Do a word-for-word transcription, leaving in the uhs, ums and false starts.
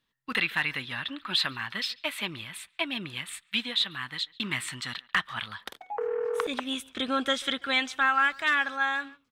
O tarifário da Yorn com chamadas, S M S, M M S, videochamadas e Messenger à borla. Serviço de perguntas frequentes, fala a Carla.